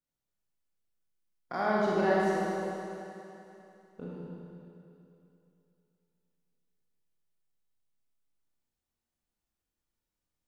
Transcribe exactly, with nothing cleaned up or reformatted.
Ah, de graça.